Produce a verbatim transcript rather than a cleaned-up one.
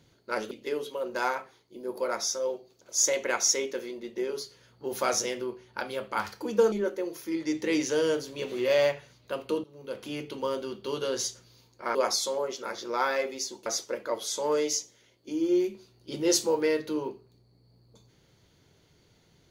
nas que Deus mandar, e meu coração sempre aceita vindo de Deus, vou fazendo a minha parte. Cuidando, eu tenho um filho de três anos, minha mulher, estamos todo mundo aqui tomando todas as doações nas lives, as precauções, e, e nesse momento